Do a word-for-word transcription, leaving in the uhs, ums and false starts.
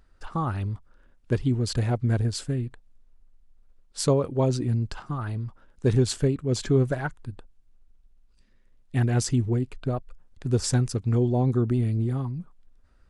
time that he was to have met his fate. So it was in time that his fate was to have acted. And as he waked up to the sense of no longer being young,